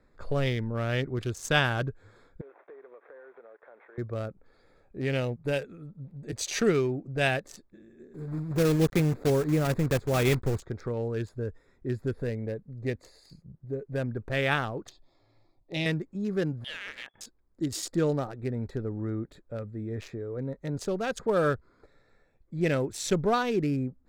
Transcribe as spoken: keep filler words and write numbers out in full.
claim, right? Which is sad in the state of affairs in our country, but you know that it's true that they're looking for. You know, I think that's why impulse control is the is the thing that gets the, them to pay out, and even that is still not getting to the root of the issue, and and so that's where, you know, sobriety